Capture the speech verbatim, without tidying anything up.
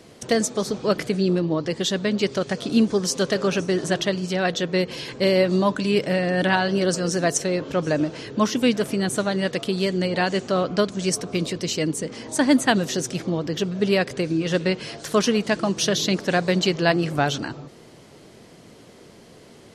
W ten sposób uaktywnimy młodych, że będzie to taki impuls do tego, żeby zaczęli działać, żeby mogli realnie rozwiązywać swoje problemy. Możliwość dofinansowania takiej jednej rady to do dwudziestu pięciu tysięcy. Zachęcamy wszystkich młodych, żeby byli aktywni, żeby tworzyli taką przestrzeń, która będzie dla nich ważna.